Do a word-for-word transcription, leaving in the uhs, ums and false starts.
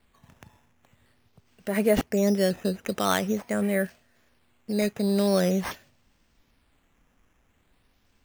But I guess Banjo says goodbye. He's down there making noise.